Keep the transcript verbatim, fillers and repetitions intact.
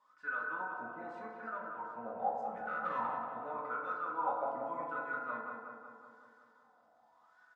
혹시라도 거기에 실패라고 볼 수는 없습니다. 왜냐하면 결과적으로 아까 김종인 전 위원장